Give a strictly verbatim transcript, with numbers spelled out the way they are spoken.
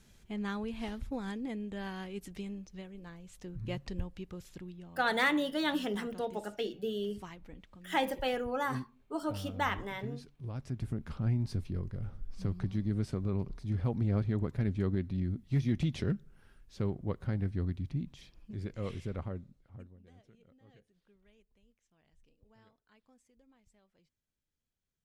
And now we have one, and uh, it's been very nice to get to know people through yoga. ก่อนหน้านี้ก็ยังเห็นทำตัวปกติดีใครจะไปรู้ล่ะว่าเขาคิดแบบนั้น There's lots of different kinds of yoga. So mm-hmm. could you give us a little? Could you help me out here? What kind of yoga do you? You're your teacher. So what kind of yoga do you teach? Is it? Oh, is that a hard hard one to answer? No, okay. It's great. Thanks for asking. Well, I consider myself a